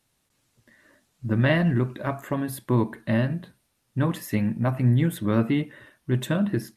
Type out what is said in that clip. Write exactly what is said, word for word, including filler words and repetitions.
The man looked up from his book and, noticing nothing newsworthy, returned his